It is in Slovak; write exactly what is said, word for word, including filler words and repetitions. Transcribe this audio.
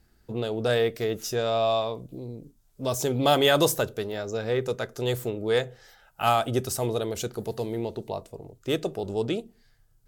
údaje, keď uh, vlastne mám ja dostať peniaze, hej, to takto nefunguje a ide to samozrejme všetko potom mimo tú platformu. Tieto podvody